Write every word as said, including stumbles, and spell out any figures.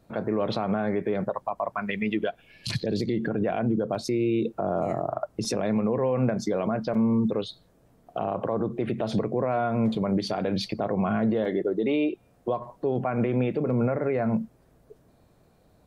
di luar sana gitu yang terpapar pandemi juga dari segi kerjaan juga pasti uh, istilahnya menurun dan segala macam, terus uh, produktivitas berkurang, cuman bisa ada di sekitar rumah aja gitu. Jadi waktu pandemi itu benar-benar yang